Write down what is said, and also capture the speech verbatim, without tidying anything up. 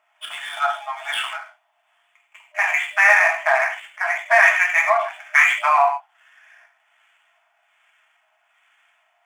να μιλήσουμε. Καλησπέρα σας. Καλησπέρα σας. Εγώ σας ευχαριστώ.